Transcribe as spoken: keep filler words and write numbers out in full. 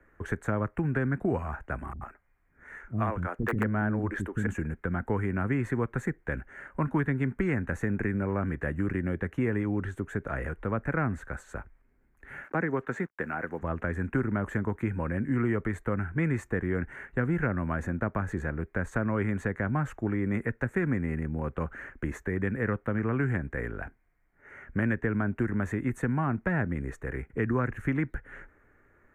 saavat tunteemme kuohahtamaan. Alkaa tekemään uudistuksen synnyttämä kohina viisi vuotta sitten on kuitenkin pientä sen rinnalla, mitä jyrinöitä kieliuudistukset aiheuttavat Ranskassa. Pari vuotta sitten arvovaltaisen tyrmäyksen koki monen yliopiston, ministeriön ja viranomaisen tapa sisällyttää sanoihin sekä maskuliini- että feminiinimuoto pisteiden erottamilla lyhenteillä. Menetelmän tyrmäsi itse maan pääministeri Edouard Philippe